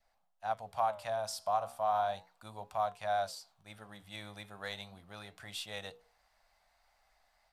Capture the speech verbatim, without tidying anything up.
Apple Podcasts, Spotify, Google Podcasts. Leave a review, leave a rating. We really appreciate it.